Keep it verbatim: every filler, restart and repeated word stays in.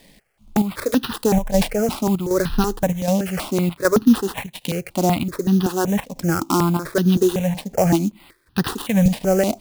U Středočeského krajského soudu Rafal tvrdil, že si zdravotní sestřičky, které incident zahlédly z okna a následně běžely hasit oheň, tak si vymysleli